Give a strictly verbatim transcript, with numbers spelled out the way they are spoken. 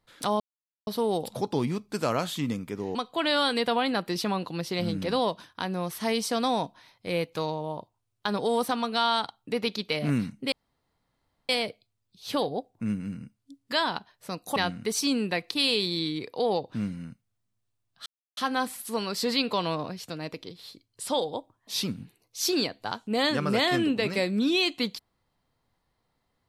あそうことを言ってたらしいねんけど、まあ、これはネタバレになってしまうかもしれへんけど、うん、あの最初のえっ、ー、とあの王様が出てきて、うん、ででヒョウ、うんうん、がそのこうやって死んだ経緯を、うんうん話す、その主人公の人何やったっけ、そうシンシンやったな、ね、なんだか見えてき